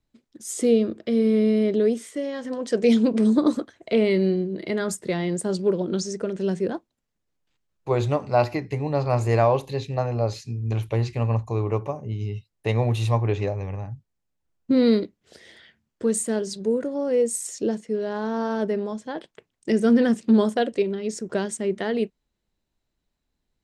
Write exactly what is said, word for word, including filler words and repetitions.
Sí, eh, lo hice hace mucho tiempo en, en Austria, en Salzburgo. No sé si conoces la ciudad. Pues no, la verdad es que tengo unas ganas de ir a Austria, es una de las de los países que no conozco de Europa y tengo muchísima curiosidad, de verdad. Mm, pues Salzburgo es la ciudad de Mozart. Es donde nació Mozart, tiene ahí su casa y tal. Y